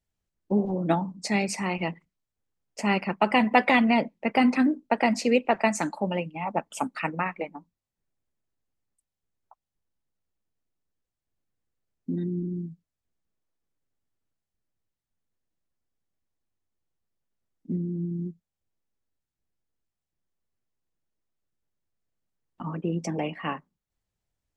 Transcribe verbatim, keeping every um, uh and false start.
โอ้เนาะใช่ใช่ค่ะใช่ค่ะประกันประกันเนี่ยประกันทั้งประกันชีวิตประกันสังคมอะไรอย่างเงี้ยแบบสำคัญมากเลยเนาะอืมอืมอ๋อดีจังเลยค่ะ